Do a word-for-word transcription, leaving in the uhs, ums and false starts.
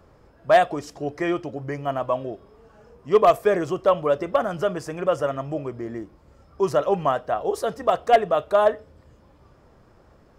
baya ko escroquer yo to ko benga na bango yo ba faire réseau tambola te bana nzambe sengeli bazala na mbongo ebele ozala o mata o senti bakali bakali